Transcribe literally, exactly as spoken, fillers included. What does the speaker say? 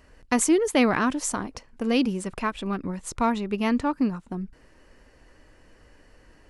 As soon as they were out of sight, the ladies of Captain Wentworth's party began talking of them.